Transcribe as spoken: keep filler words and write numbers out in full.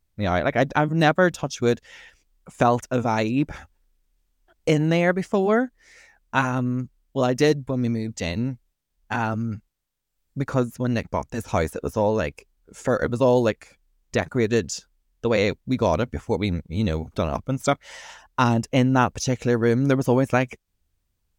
Yeah, like I, I've never, touch wood, felt a vibe in there before. Um, well, I did when we moved in. Um, because when Nick bought this house, it was all like, for it was all like decorated the way we got it before we, you know, done it up and stuff. And in that particular room, there was always like